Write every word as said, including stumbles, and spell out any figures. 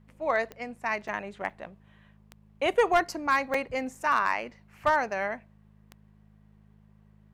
forth inside Johnny's rectum. If it were to migrate inside further,